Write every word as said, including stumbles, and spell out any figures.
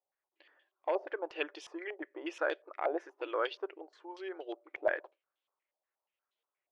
Außerdem enthält die Single die B-Seiten "Alles ist erleuchtet" und "Susi im roten Kleid".